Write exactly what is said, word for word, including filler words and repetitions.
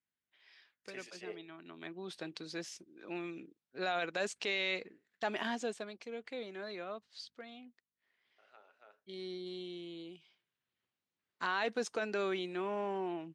Sí, pero sí, pues a mí sí. no, no me gusta. Entonces, um, la verdad es que también, ah, ¿sabes? También creo que vino The Offspring Ajá, ajá. y, ay, pues cuando vino.